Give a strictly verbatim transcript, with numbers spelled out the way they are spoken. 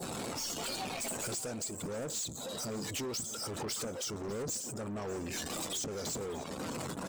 Estan situats al just al costat sud-oest del Meüll, sobre seu.